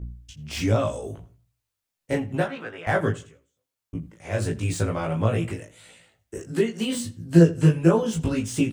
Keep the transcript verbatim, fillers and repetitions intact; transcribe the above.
Joe, and not even the average Joe who has a decent amount of money, could, the, these the the nosebleed seats